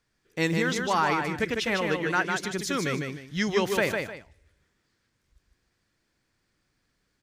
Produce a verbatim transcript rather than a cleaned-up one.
And here's, and here's why, why, if you pick, pick a channel, channel that you're not, not used to consuming, consuming you, you will, will fail. fail.